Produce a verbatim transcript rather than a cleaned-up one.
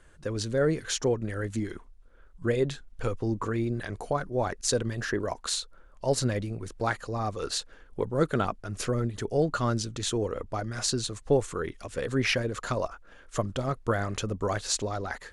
There was a very extraordinary view. Red, purple, green, and quite white sedimentary rocks, alternating with black lavas, were broken up and thrown into all kinds of disorder by masses of porphyry of every shade of colour, from dark brown to the brightest lilac.